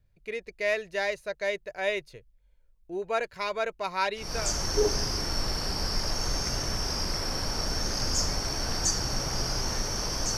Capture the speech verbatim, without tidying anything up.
वर्गीकृत कयल जाय सकैत अछि, ऊबड़ खाबड़ पहाड़ी स।